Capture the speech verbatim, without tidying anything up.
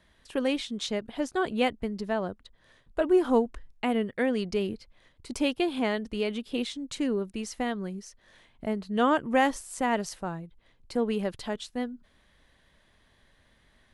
This relationship has not yet been developed, but we hope, at an early date, to take in hand the education too of these families, and not rest satisfied till we have touched them